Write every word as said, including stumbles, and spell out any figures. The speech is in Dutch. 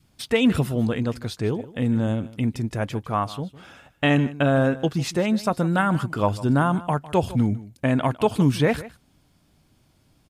steen gevonden in dat kasteel, in, uh, in Tintagel Castle. En uh, op die steen staat een naam gekrast, de naam Artochnu. En Artochnu zegt,